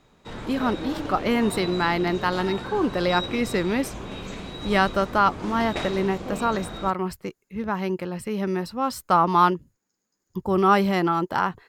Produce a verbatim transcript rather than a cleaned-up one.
Ihan ihka ensimmäinen tällainen kuuntelijakysymys. Ja tota, mä ajattelin, että sä olisit varmasti hyvä henkilö siihen myös vastaamaan, kun aiheena on tää